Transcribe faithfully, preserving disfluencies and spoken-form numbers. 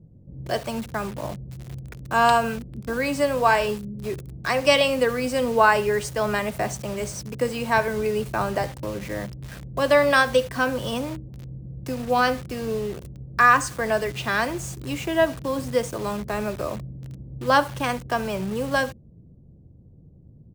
let things crumble. Um, the reason why you, I'm getting the reason why you're still manifesting this because you haven't really found that closure. Whether or not they come in to want to ask for another chance, you should have closed this a long time ago. Love can't come in. New love